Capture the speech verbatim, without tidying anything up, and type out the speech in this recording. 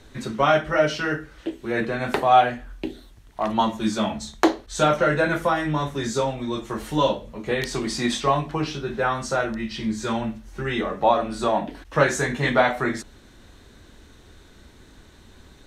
To buy pressure, we identify our monthly zones. So after identifying monthly zone, we look for flow, okay? So we see a strong push to the downside reaching zone three, our bottom zone. Price then came back for